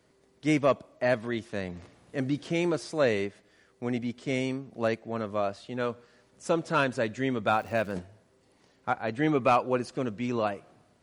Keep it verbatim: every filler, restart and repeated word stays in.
gave up everything and became a slave when he became like one of us. You know, sometimes I dream about heaven. I, I dream about what it's going to be like